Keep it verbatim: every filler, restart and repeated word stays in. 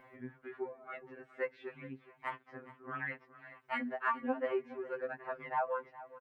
you before I went to sexually active, right? And I know the eighties are gonna come in, I want